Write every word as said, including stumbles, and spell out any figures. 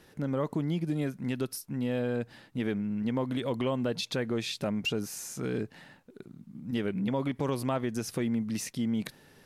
W tym roku nigdy nie, nie, do, nie, nie wiem, nie mogli oglądać czegoś tam przez, nie wiem, nie mogli porozmawiać ze swoimi bliskimi.